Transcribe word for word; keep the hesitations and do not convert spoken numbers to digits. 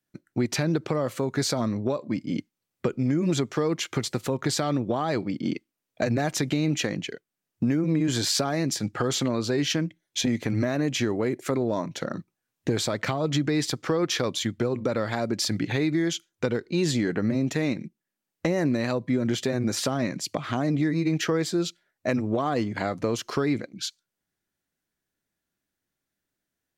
We tend to put our focus on what we eat, but Noom's approach puts the focus on why we eat. And that's a game changer. Noom uses science and personalization so you can manage your weight for the long term. Their psychology-based approach helps you build better habits and behaviors that are easier to maintain. And they help you understand the science behind your eating choices and why you have those cravings.